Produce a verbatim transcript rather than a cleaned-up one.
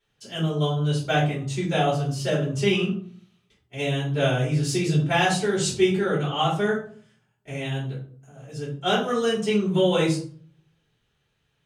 an alumnus back in two thousand seventeen. And uh, he's a seasoned pastor, speaker, and author, and uh, is an unrelenting voice